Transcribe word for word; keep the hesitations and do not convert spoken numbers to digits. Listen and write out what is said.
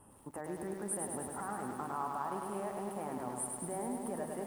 thirty-three percent with Prime on all body care and candles. Then get a